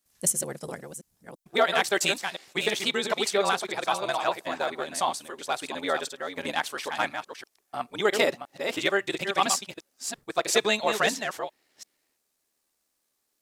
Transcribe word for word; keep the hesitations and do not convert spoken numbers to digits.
This is the word of the Lord. Or was it? We are in Acts thirteen. We finished Hebrews a couple weeks ago, and last week we had the Gospel of Mental Health, and uh, we were in Psalms for just last week, and then we are just going to be in Acts for a short time. Um, when you were a kid, did you ever do the pinky promise with like a sibling or a friend?